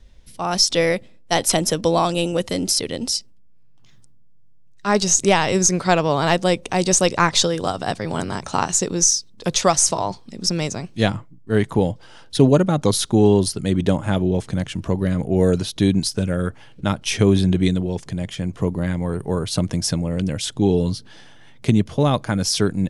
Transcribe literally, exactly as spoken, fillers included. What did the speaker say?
foster that sense of belonging within students? I just, yeah, it was incredible. And I'd like, I just like actually love everyone in that class. It was a trust fall. It was amazing. Yeah, very cool. So what about those schools that maybe don't have a Wolf Connection program, or the students that are not chosen to be in the Wolf Connection program or, or something similar in their schools? Can you pull out kind of certain